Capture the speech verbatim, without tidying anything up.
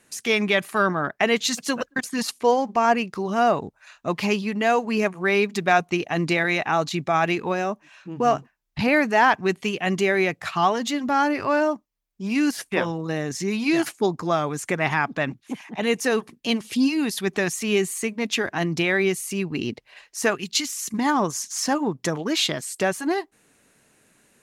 skin get firmer. And it just delivers this full body glow. Okay. You know, we have raved about the Undaria algae body oil. Mm-hmm. Well, pair that with the Undaria collagen body oil. Youthful, yeah. Liz. A youthful yeah. glow is going to happen. And it's uh, infused with Osea's signature Undaria seaweed. So it just smells so delicious, doesn't it?